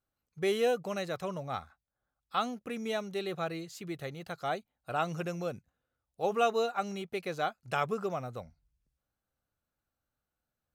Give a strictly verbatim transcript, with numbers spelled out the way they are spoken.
बेयो गनायजाथाव नङा! आं प्रिमियाम देलिभारि सिबिथायनि थाखाय रां होदोंमोन, अब्लाबो आंनि पेकेजआ दाबो गोमाना दं!